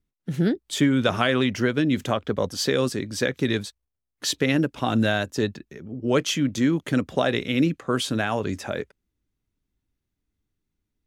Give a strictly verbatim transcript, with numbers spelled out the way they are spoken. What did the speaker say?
mm-hmm. to the highly driven. You've talked about the sales executives. Expand upon that. It, what you do can apply to any personality type.